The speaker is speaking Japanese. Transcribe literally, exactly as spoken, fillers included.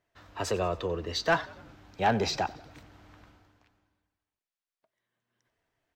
長谷川徹でした。ヤンでした。